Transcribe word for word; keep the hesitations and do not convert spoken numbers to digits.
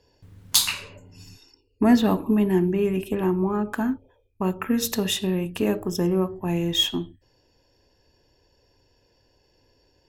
Mwezi wa kumi na mbili kila mwaka Wakristo husherehekea kuzaliwa kwa Yesu.